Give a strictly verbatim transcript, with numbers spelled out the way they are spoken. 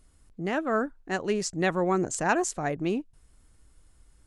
Never. At least never one that satisfied me.